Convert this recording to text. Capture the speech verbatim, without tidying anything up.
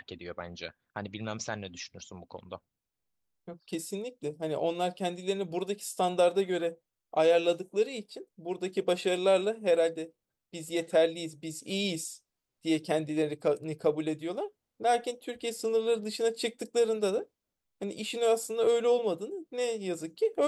hak ediyor bence. Hani bilmem sen ne düşünürsün bu konuda? Yok, kesinlikle. Hani onlar kendilerini buradaki standarda göre ayarladıkları için buradaki başarılarla herhalde biz yeterliyiz, biz iyiyiz diye kendilerini kabul ediyorlar. Lakin Türkiye sınırları dışına çıktıklarında da hani işin aslında öyle olmadığını ne yazık ki